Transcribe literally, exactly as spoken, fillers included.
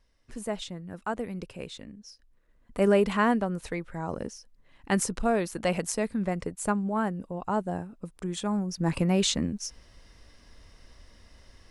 possession of other indications. They laid hand on the three prowlers, and supposed that they had circumvented some one or other of Brujon's machinations.